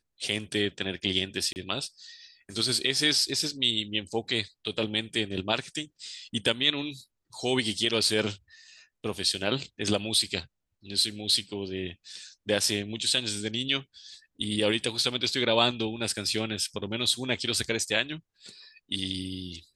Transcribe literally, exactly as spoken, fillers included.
gente, tener clientes y demás. Entonces, ese es, ese es mi, mi enfoque totalmente en el marketing. Y también un hobby que quiero hacer profesional es la música. Yo soy músico de, de hace muchos años, desde niño, y ahorita justamente estoy grabando unas canciones, por lo menos una quiero sacar este año, y